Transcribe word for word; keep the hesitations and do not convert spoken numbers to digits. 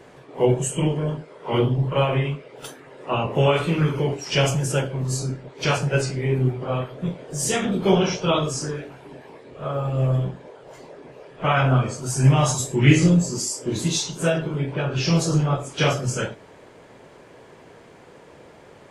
колко струва, кой да го прави, а, по-ефтино ли колкото в частния сектор, да са частни детски градини да го правят. За всяко такова нещо трябва да се а, прави анализ, да се занимава с туризъм, с туристически центрове и така, защо не се занимават с частния сектор.